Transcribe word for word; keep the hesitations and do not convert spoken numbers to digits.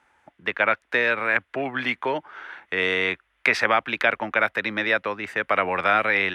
de carácter público eh, que se va a aplicar con carácter inmediato, dice, para abordar el